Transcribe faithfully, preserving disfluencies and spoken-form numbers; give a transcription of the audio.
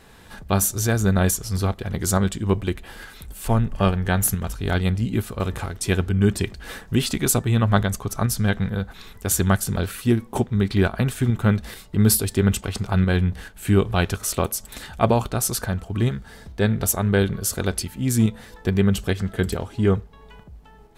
was sehr, sehr nice ist. Und so habt ihr einen gesammelten Überblick von euren ganzen Materialien, die ihr für eure Charaktere benötigt. Wichtig ist aber hier nochmal ganz kurz anzumerken, dass ihr maximal vier Gruppenmitglieder einfügen könnt. Ihr müsst euch dementsprechend anmelden für weitere Slots. Aber auch das ist kein Problem, denn das Anmelden ist relativ easy, denn dementsprechend könnt ihr auch hier